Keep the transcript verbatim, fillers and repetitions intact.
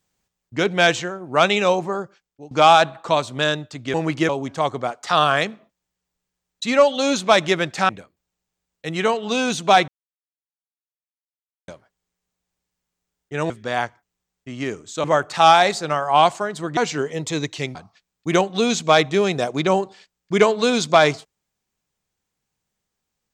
Good measure, running over, will God cause men to give. When we give, we talk about time. So you don't lose by giving time. And you don't lose by giving. You know, give back to you. So of our tithes and our offerings, we're measure into the kingdom. We don't lose by doing that. We don't, we don't lose by